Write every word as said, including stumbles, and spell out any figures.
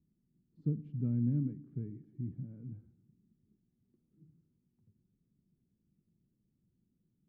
Such dynamic faith he had.